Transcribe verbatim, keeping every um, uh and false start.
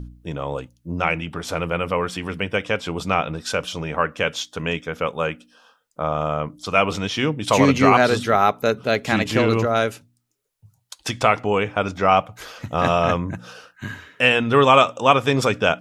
you know, like ninety percent of N F L receivers make that catch. It was not an exceptionally hard catch to make, I felt like. Um, so that was an issue. We saw Juju a lot of drops. had a drop that, that kind of killed the drive. TikTok boy had a drop. Um, and there were a lot of a lot of things like that.